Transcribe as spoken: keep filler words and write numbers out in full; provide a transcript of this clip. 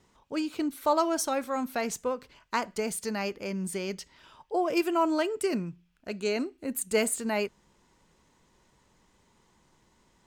Or you can follow us over on Facebook at Destinate N Z, or even on LinkedIn. Again, it's Destinate.